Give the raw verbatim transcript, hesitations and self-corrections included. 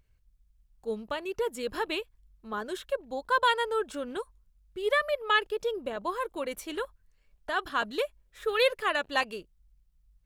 কোম্পানিটা যেভাবে মানুষকে বোকা বানানোর জন্য পিরামিড মার্কেটিং ব্যবহার করেছিল তা ভাবলে শরীর খারাপ লাগে।